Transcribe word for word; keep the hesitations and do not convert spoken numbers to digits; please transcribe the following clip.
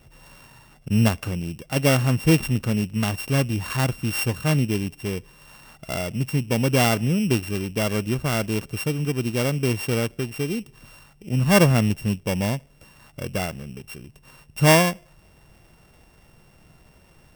نکنید. اگر هم فکر میکنید مطلبی، حرفی، سخنی دارید که میتونید با ما در میون بگذارید، در رادیو فردا اقتصاد اون رو با دیگران به اشتراک بگذارید، اونها رو هم میتونید با ما در میون بگذارید. تا